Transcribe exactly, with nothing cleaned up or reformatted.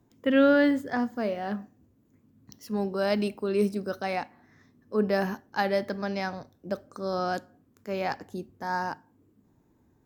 Terus apa ya, semoga di kuliah juga kayak udah ada teman yang deket kayak kita.